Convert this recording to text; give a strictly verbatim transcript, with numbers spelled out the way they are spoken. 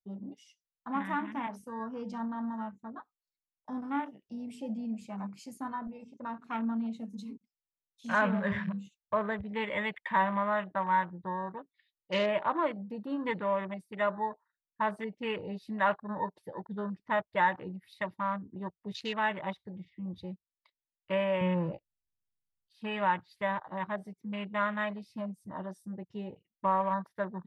görmüş. Ama tam Hı-hı. tersi o heyecanlanmalar falan. Onlar iyi bir şey değilmiş yani. O kişi sana büyük ihtimal karmanı yaşatacak kişi Anlıyorum. olmuş. Olabilir. Evet, karmalar da vardı, doğru. Ee, ama dediğin de doğru. Mesela bu Hazreti e, şimdi aklıma o, okuduğum kitap geldi. Elif Şafak'ın, yok bu şey var ya, Aşk-ı Düşünce. Ee, şey var işte e, Hazreti Mevlana ile Şems'in arasındaki bağlantıda bu